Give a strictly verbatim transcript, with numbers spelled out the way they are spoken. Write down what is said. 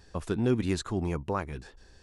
off that nobody has called me a blackguard.